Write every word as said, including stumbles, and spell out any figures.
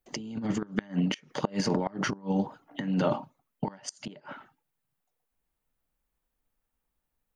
The theme of revenge plays a large role in the Oresteia.